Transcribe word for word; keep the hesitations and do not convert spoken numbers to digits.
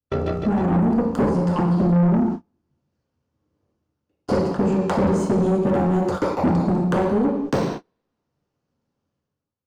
Voilà, vous posez tranquillement. Peut-être que je peux essayer de la mettre contre mon palais.